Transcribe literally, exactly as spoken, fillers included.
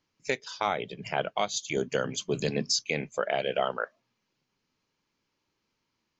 Thick hide and had osteoderms within its skin for added armor.